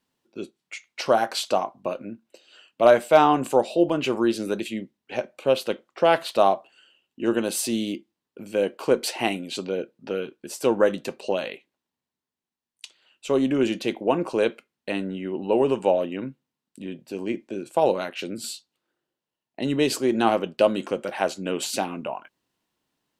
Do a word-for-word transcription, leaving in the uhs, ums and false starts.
the track stop button. But I found for a whole bunch of reasons that if you press the track stop, you're going to see the clips hang, so that the it's still ready to play. So what you do is you take one clip and you lower the volume, you delete the follow actions, and you basically now have a dummy clip that has no sound on it.